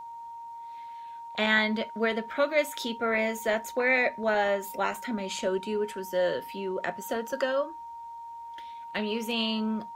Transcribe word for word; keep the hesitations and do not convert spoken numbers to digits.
And where the Progress Keeper is, that's where it was last time I showed you, which was a few episodes ago. I'm using